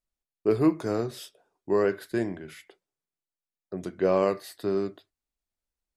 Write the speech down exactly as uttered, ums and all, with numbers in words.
The hookahs were extinguished, and the guard stood